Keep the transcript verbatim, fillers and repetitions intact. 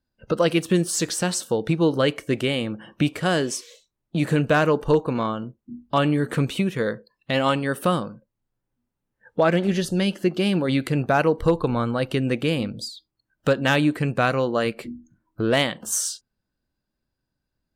But like it's been successful. People like the game because you can battle Pokemon on your computer and on your phone. Why don't you just make the game where you can battle Pokemon like in the games? But now you can battle like Lance.